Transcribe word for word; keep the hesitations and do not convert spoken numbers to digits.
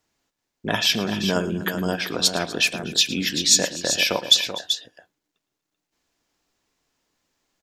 Nationally known commercial establishments usually set their shops here.